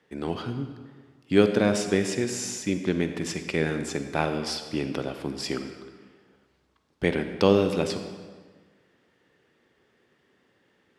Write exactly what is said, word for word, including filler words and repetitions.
enojan y otras veces simplemente se quedan sentados viendo la función. Pero en todas las